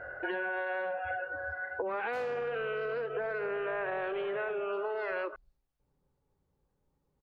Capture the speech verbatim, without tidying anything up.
وأنزلنا من الماء